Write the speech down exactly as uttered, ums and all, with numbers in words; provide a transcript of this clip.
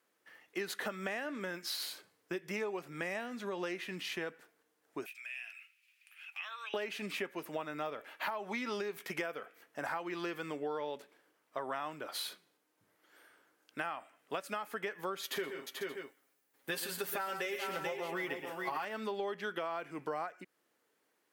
is commandments that deal with man's relationship with man. Our relationship with one another. How we live together and how we live in the world around us. Now, let's not forget verse two. two. This is the foundation of what we're reading. I am the Lord your God who brought you